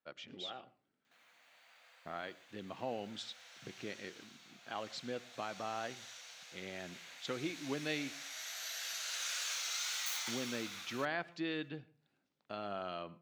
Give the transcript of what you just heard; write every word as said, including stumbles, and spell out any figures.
receptions. Wow. All right. Then Mahomes became Alex Smith. Bye bye. And so he when they when they drafted uh,